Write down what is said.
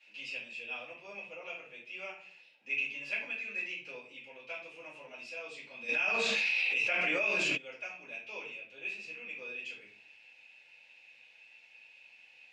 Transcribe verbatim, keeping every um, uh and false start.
aquí se ha mencionado. No podemos perder la perspectiva de que quienes han cometido un delito y por lo tanto fueron formalizados y condenados están privados de su libertad ambulatoria, pero ese es el único derecho que